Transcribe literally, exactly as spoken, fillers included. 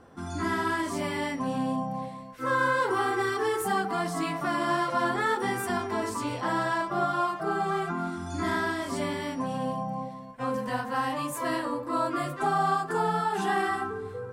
Na ziemi chwała na wysokości, chwała na wysokości, a pokój na ziemi. Oddawali swe ukłony w pokorze.